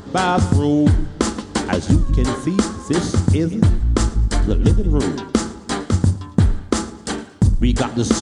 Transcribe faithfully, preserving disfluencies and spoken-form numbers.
bathroom. As you can see, this is the living room. We got the